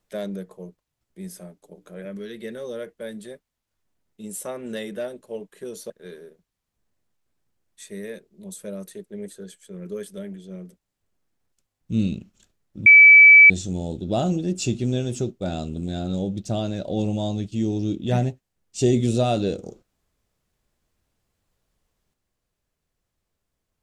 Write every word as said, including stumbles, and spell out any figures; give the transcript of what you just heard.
Den de kork insan korkar. Yani böyle genel olarak bence insan neyden korkuyorsa e, şeye Nosferatu'yu eklemeye çalışmışlar. O açıdan güzeldi. Hmm. Yaşım oldu. Ben bir de çekimlerini çok beğendim. Yani o bir tane ormandaki yoru yani şey güzeldi.